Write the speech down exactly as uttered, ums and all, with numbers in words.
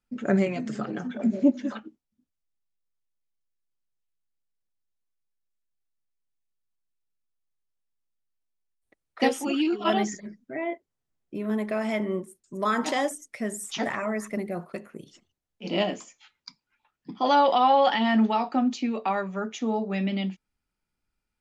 I'm hanging up the phone now. Chris, will you let us? You want to go ahead and launch us? Because sure. The hour is going to go quickly. It is. Hello all, and welcome to our virtual Women in